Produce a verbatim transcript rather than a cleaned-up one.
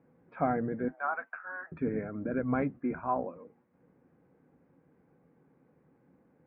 time it had not occurred to him that it might be hollow.